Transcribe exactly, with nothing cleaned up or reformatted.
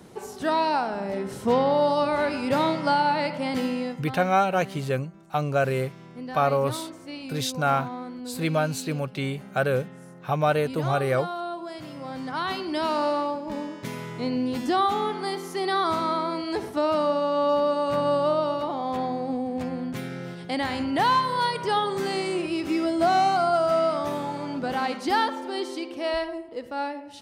बिथाङा राखीजों आंगारे, पारस, तृष्णा, श्रीमान श्रीमती आरो हमारे तुम्हारेआव And I know I don't leave you alone, but I just wish you cared if I